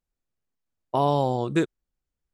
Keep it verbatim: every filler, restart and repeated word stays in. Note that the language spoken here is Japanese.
ああ、で、